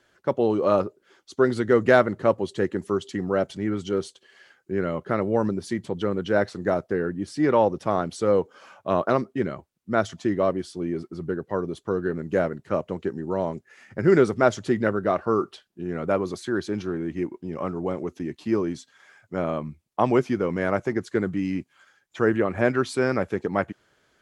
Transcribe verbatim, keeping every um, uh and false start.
a couple uh, springs ago, Gavin Cupp was taking first team reps, and he was just, you know, kind of warming the seat till Jonah Jackson got there. You see it all the time. So, uh, and I'm, you know, Master Teague obviously is, is a bigger part of this program than Gavin Cupp. Don't get me wrong. And who knows if Master Teague never got hurt, you know, that was a serious injury that he, you know, underwent with the Achilles. Um, I'm with you though, man. I think it's going to be TreVeyon Henderson. I think it might be